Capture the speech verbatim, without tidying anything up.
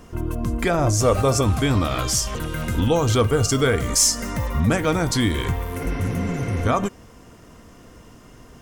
Casa das Antenas, Loja Veste dez, Meganet.